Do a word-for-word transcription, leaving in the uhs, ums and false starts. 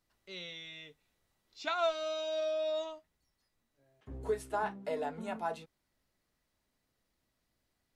e ciao! Questa è la mia pagina.